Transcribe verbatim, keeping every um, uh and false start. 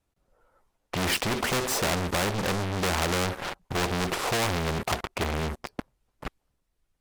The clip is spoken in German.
Die Stehplätze an beiden Enden der Halle wurden mit Vorhängen abgehängt.